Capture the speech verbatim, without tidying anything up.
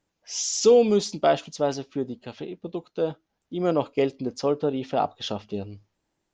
So müssen beispielsweise für die Kaffeeprodukte immer noch geltende Zolltarife abgeschafft werden.